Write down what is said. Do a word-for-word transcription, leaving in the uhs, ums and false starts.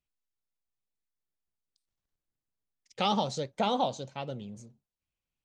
刚好是刚好是他的名字。